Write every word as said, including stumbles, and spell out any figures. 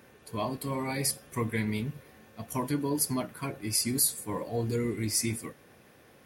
To authorize programming, a portable smart card is used for older receivers.